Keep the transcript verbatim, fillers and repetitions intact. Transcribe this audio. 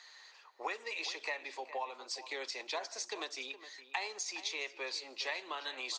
When the issue came before Parliament's Security and Justice Committee, A N C chairperson Jane Munn and his